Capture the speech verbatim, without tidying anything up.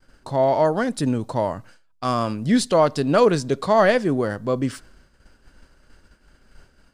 car or rent a new car. Um, you start to notice the car everywhere, but before